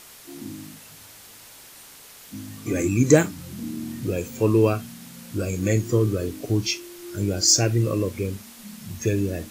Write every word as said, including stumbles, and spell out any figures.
You are a leader, you are a follower, you are a mentor, you are a coach, and you are serving all of them very well.